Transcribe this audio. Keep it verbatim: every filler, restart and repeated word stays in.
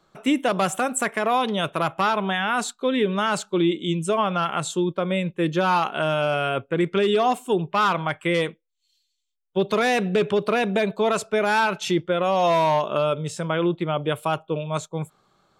Partita abbastanza carogna tra Parma e Ascoli, un Ascoli in zona assolutamente già eh, per i playoff, un Parma che potrebbe, potrebbe ancora sperarci, però eh, mi sembra che l'ultima abbia fatto una sconfitta